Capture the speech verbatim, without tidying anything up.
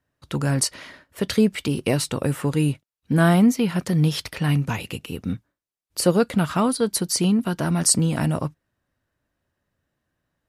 Portugals vertrieb die erste Euphorie. Nein, sie hatte nicht klein beigegeben. Zurück nach Hause zu ziehen war damals nie eine Option.